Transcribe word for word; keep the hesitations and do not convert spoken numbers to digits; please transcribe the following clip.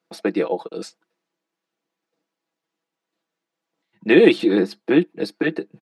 was bei dir auch ist. Nö, ich, äh, es bild es bildet